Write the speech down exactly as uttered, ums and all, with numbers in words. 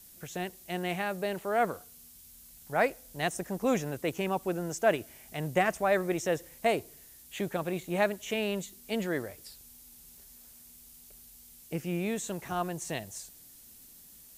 percent, and they have been forever, right? And that's the conclusion that they came up with in the study. And that's why everybody says, hey, shoe companies, you haven't changed injury rates. If you use some common sense,